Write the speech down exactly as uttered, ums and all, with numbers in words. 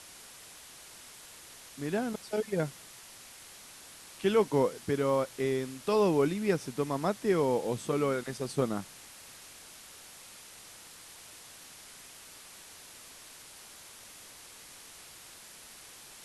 Mirá, no sabía. Qué loco, pero ¿en todo Bolivia se toma mate o, o solo en esa zona?